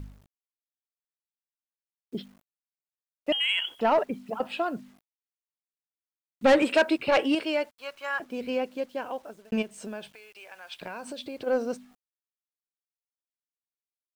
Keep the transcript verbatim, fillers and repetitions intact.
Ich glaube ich glaub schon. Weil ich glaube, die K I reagiert ja, die reagiert ja auch, also wenn jetzt zum Beispiel die an der Straße steht oder so,